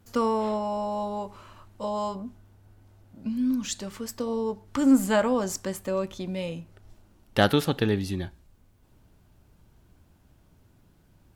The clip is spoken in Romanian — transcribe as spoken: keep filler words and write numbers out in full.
O, o, nu știu, a fost o pânză roz peste ochii mei. Teatru sau televiziune?